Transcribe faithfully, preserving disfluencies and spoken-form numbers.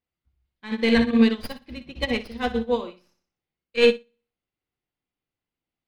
Ante las numerosas críticas hechas a Du Bois, ella